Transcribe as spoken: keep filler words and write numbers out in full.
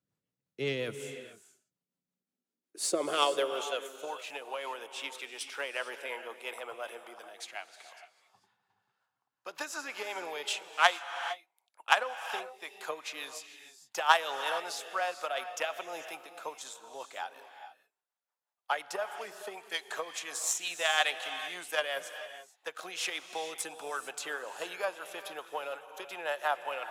if somehow there was a fortunate way where the Chiefs could just trade everything and go get him and let him be the next Travis Kelce. But this is a game in which I I don't think that coaches dial in on the spread, but I definitely think that coaches look at it. I definitely think that coaches see that and can use that as the cliche bulletin board material. Hey, you guys are fifteen and a half point under.